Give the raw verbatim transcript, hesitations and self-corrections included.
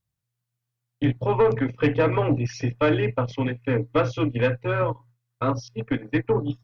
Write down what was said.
Il provoque fréquemment des céphalées par son effet vasodilateur ainsi que des étourdissements.